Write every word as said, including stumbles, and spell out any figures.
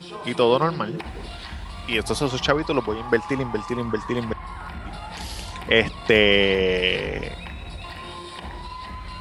y todo normal. Y entonces esos chavitos los voy a invertir, invertir, invertir, invertir. Este...